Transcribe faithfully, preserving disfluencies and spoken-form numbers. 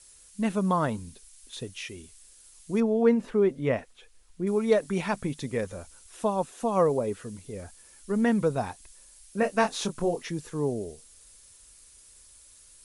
"Never mind," said she. "We will win through it yet. We will yet be happy together, far, far away from here. Remember that. Let that support you through all."